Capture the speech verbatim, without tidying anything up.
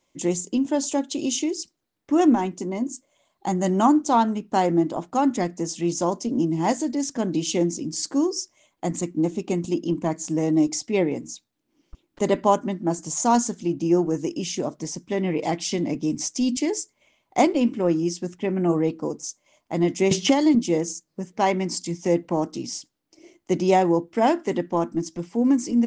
address infrastructure issues, poor maintenance, and the non-timely payment of contractors, resulting in hazardous conditions in schools and significantly impacts learner experience. The department must decisively deal with the issue of disciplinary action against teachers and employees with criminal records and address challenges with payments to third parties. The D A will probe the department's performance in the